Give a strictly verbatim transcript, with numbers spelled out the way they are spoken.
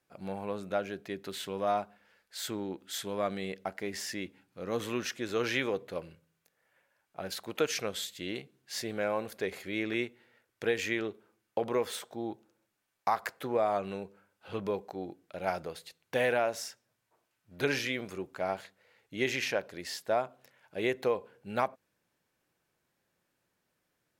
mohlo zdať, že tieto slová sú slovami akejsi rozlúčky so životom. Ale v skutočnosti Simeon v tej chvíli prežil obrovskú, aktuálnu, hlbokú radosť. Teraz držím v rukách Ježiša Krista a je to na